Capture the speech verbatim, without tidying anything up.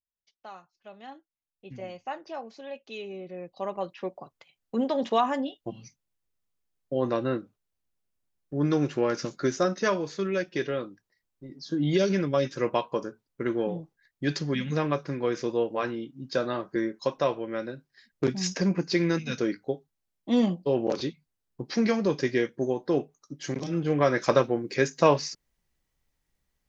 나 그러면 이제 음. 산티아고 순례길을 걸어봐도 좋을 것 같아. 운동 좋아하니? 어, 어, 나는 운동 좋아해서 그 산티아고 순례길은 이, 수- 이야기는 많이 들어봤거든. 응, 그리고 유튜브 영상 같은 거에서도 많이 있잖아. 그 걷다 보면은 그 응, 스탬프 찍는 데도 있고 응, 또 뭐지? 그 풍경도 되게 예쁘고 또 중간중간에 가다 보면 게스트하우스